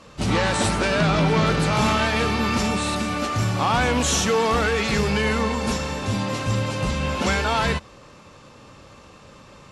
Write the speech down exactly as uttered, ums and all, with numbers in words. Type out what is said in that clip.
Yes, there were times, I'm sure you knew, when I